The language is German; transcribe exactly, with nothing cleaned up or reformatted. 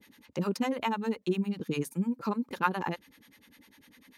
Der Hotelerbe Emil Dresen kommt gerade als